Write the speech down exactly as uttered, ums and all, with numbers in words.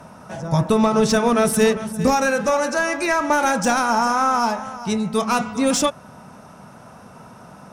কত মানুষ এমন আছে ঘরের দরজায় গিয়া মারা যায় কিন্তু আত্মীয়